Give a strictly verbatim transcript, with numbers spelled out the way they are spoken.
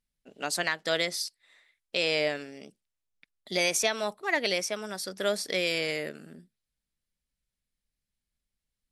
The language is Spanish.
no son actores. Eh, le decíamos, ¿cómo era que le decíamos nosotros? Eh,